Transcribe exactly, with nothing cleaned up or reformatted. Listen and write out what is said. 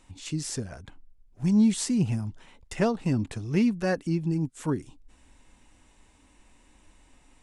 She said, "When you see him, tell him to leave that evening free."